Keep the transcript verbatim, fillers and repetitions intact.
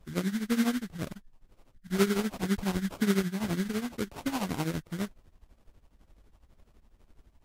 When he remembered her, Julia sometimes feeling wrong, he offered to call on her.